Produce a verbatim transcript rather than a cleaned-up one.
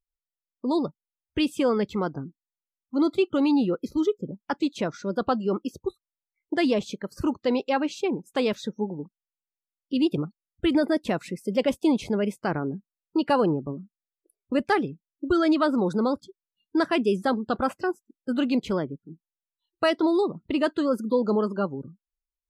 Лола присела на чемодан. Внутри, кроме нее и служителя, отвечавшего за подъем и спуск, до ящиков с фруктами и овощами, стоявших в углу, и, видимо, предназначавшихся для гостиничного ресторана, никого не было. В Италии было невозможно молчать, находясь в замкнутом пространстве с другим человеком. Поэтому Лола приготовилась к долгому разговору.